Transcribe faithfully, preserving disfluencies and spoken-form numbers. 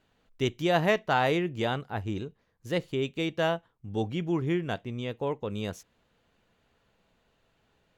তেতিয়াহে তাইৰ জ্ঞান আহিল যে সেইকেইটা বগী বুঢ়ীৰ নাতিনীয়েকৰ কণী আছিল